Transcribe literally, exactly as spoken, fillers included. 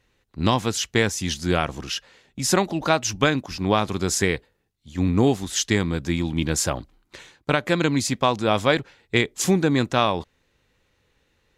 novas espécies de árvores, e serão colocados bancos no adro da Sé e um novo sistema de iluminação. Para a Câmara Municipal de Aveiro é fundamental